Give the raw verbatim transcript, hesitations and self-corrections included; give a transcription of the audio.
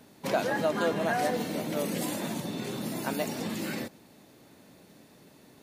Cả con rau thơm các bạn nhé, rau thơm ăn đấy.